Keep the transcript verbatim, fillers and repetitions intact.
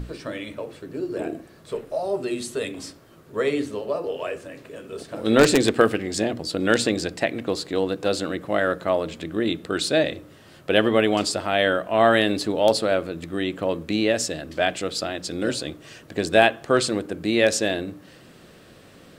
The training helps her do that. So all these things raise the level, I think, in this country. Well, nursing is a perfect example. So nursing is a technical skill that doesn't require a college degree per se, but everybody wants to hire R Ns who also have a degree called B S N, Bachelor of Science in Nursing, because that person with the B S N